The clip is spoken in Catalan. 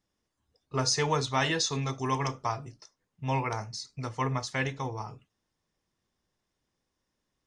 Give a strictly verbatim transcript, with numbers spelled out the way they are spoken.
Les seues baies són de color groc pàl·lid, molt grans, de forma esfèrica oval.